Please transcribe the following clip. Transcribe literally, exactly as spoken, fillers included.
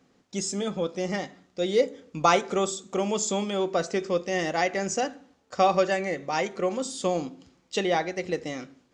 किस में होते हैं? तो ये बाई क्रोमोसोम में उपस्थित होते हैं। राइट आंसर ख हो जाएंगे, बाई क्रोमोसोम। चलिए आगे देख लेते हैं।